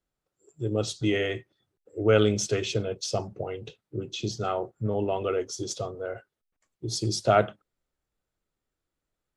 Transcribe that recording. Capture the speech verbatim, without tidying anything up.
there must be a whaling station at some point, which is now no longer exist on there. You see start